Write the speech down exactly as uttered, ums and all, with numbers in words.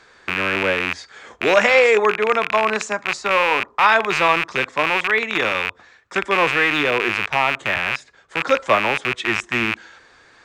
ways. Well, hey, we're doing a bonus episode. I was on ClickFunnels Radio. ClickFunnels Radio is a podcast for ClickFunnels, which is the